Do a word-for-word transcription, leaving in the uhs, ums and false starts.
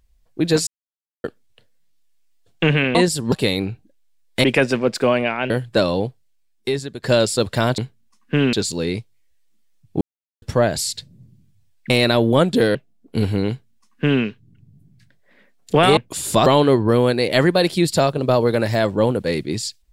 we just mm-hmm. is working because of what's going on. Though, is it because subconsciously hmm. we're depressed? And I wonder. Mm-hmm, hmm. Well, Rona ruined it. Everybody keeps talking about we're gonna have Rona babies.